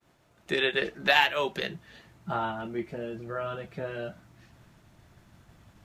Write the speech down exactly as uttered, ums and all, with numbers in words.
did it that open, um, because Veronica